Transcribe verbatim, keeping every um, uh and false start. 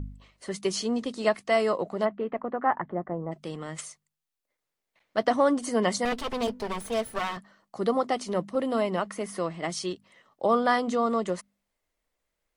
そして心理的虐待を行っていたことが明らかになっています。また本日のナショナルキャビネットで政府は、子どもたちのポルノへのアクセスを減らし、オンライン上の女性